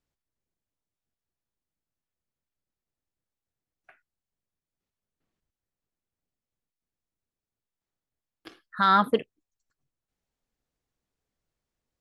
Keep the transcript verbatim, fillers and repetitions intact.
हाँ फिर।